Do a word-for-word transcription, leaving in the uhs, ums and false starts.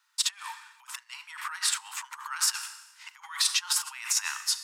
Two, with the Name Your Price tool from Progressive. It works just the way it sounds.